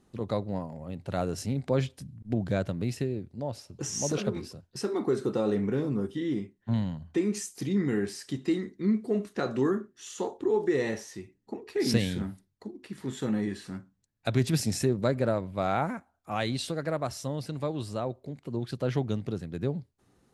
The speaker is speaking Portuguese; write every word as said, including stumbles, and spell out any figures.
trocar alguma uma entrada assim, pode bugar também, você... Nossa, mó dor de Sabe, cabeça. sabe uma coisa que eu tava lembrando aqui? Hum, Tem streamers que tem um computador só pro O B S. Como que é isso? sim. Como que funciona isso? É porque, tipo assim, você vai gravar, aí só que a gravação você não vai usar o computador que você tá jogando, por exemplo, entendeu?